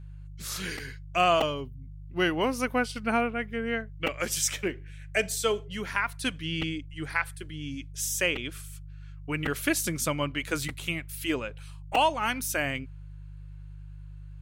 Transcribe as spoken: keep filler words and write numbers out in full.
um, wait, what was the question? How did I get here? No, I'm just kidding. And so you have to be, you have to be safe when you're fisting someone because you can't feel it. All I'm saying